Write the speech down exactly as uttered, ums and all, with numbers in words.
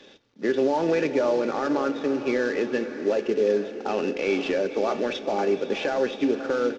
There's a long way to go, and our monsoon here isn't like it is out in Asia. It's a lot more spotty, but the showers do occur